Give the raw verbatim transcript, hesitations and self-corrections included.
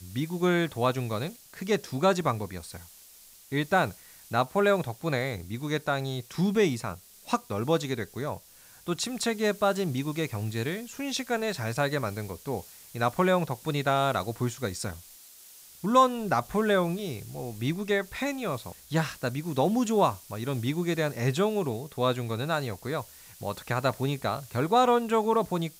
미국을 도와준 거는 크게 두 가지 방법이었어요. 일단 나폴레옹 덕분에 미국의 땅이 두 배 이상 확 넓어지게 됐고요. 또 침체기에 빠진 미국의 경제를 순식간에 잘 살게 만든 것도 이 나폴레옹 덕분이다라고 볼 수가 있어요. 물론 나폴레옹이 뭐 미국의 팬이어서 야, 나 미국 너무 좋아 막 이런 미국에 대한 애정으로 도와준 거는 아니었고요. 뭐 어떻게 하다 보니까 결과론적으로 보니까